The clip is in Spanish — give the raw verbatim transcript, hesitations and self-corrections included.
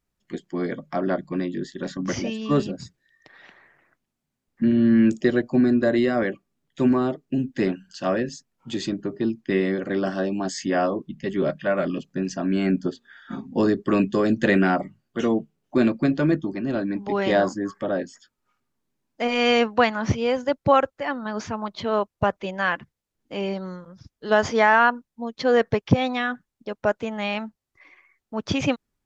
pues poder hablar con ellos y resolver las Sí, cosas. Mm, te recomendaría, a ver, tomar un té, ¿sabes? Yo siento que el té relaja demasiado y te ayuda a aclarar los pensamientos o de pronto entrenar. Pero bueno, cuéntame tú generalmente qué bueno. haces para esto. Eh, bueno, si es deporte, a mí me gusta mucho patinar. Em, lo hacía mucho de pequeña. Yo patiné muchísimo.